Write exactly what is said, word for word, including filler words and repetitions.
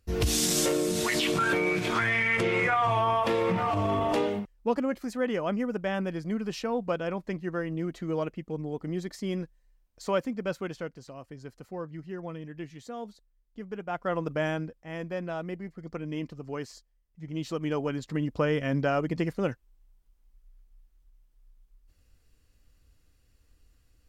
Witchman's Radio. Welcome to Witch Police Radio. I'm here with a band that is new to the show, but I don't think you're very new to a lot of people in the local music scene. So I think the best way to start this off is if the four of you here want to introduce yourselves, give a bit of background on the band, and then uh, maybe if we can put a name to the voice, if you can each let me know what instrument you play, and uh, we can take it from there.